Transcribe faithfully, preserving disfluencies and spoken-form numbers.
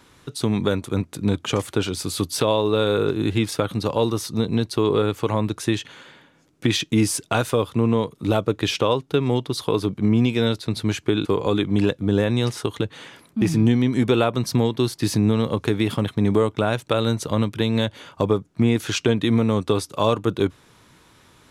Zum, wenn, wenn du nicht geschafft hast, also soziale äh, Hilfswerk und so, all das nicht, nicht so äh, vorhanden war, bist du ins einfach nur noch Leben gestalten Modus gekommen. Also meine Generation zum Beispiel, so alle Millennials, so ein bisschen, die sind nicht mehr im Überlebensmodus, die sind nur noch, okay, wie kann ich meine Work-Life-Balance anbringen, aber wir verstehen immer noch, dass die Arbeit